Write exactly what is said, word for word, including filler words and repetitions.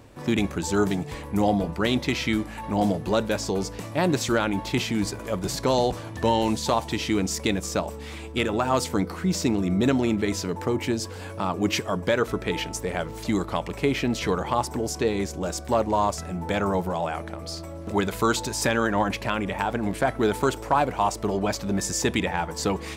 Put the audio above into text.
including preserving normal brain tissue, normal blood vessels, and the surrounding tissues of the skull, bone, soft tissue, and skin itself. It allows for increasingly minimally invasive approaches, uh, which are better for patients. They have fewer complications, shorter hospital stays, less blood loss, and better overall outcomes. We're the first center in Orange County to have it, and in fact, we're the first private hospital west of the Mississippi to have it. So